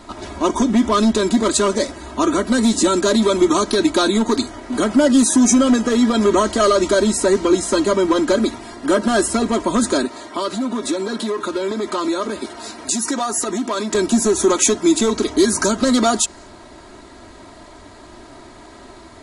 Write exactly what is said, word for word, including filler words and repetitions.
और खुद भी पानी टंकी पर चढ़ गए और घटना की जानकारी वन विभाग के अधिकारियों को दी। घटना की सूचना मिलते ही वन विभाग के आला अधिकारी सहित बड़ी संख्या में वन कर्मी घटना स्थल पर पहुंचकर हाथियों को जंगल की ओर खदेड़ने में कामयाब रहे, जिसके बाद सभी पानी टंकी से सुरक्षित नीचे उतरे। इस घटना के बाद